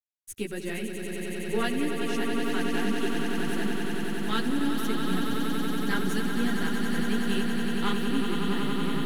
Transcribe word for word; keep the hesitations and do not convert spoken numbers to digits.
اس کے بجائے گوالیار کے شاہی خاندان کی مادھو راؤ سندھیا نامزدگیاں داخل کرنے کے آخری دن آیا گیا۔